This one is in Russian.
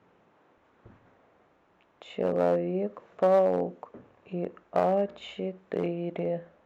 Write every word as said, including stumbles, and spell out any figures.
человек паук и а четыре